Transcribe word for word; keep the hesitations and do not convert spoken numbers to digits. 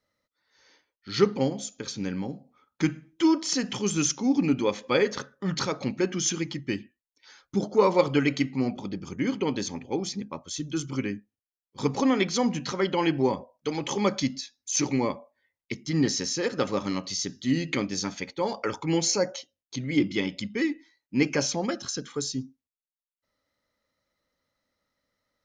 Je pense, personnellement, que toutes ces trousses de secours ne doivent pas être ultra complètes ou suréquipées. Pourquoi avoir de l'équipement pour des brûlures dans des endroits où ce n'est pas possible de se brûler? Reprenons l'exemple du travail dans les bois. Dans mon trauma kit, sur moi, est-il nécessaire d'avoir un antiseptique, un désinfectant, alors que mon sac, qui lui est bien équipé, n'est qu'à cent mètres cette fois-ci?